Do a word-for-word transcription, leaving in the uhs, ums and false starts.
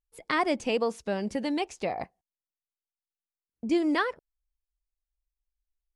Add a tablespoon to the mixture. Do not